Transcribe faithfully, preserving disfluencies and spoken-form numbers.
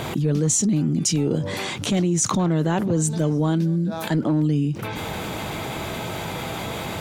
You're listening to Kenny's Corner. That was the one and only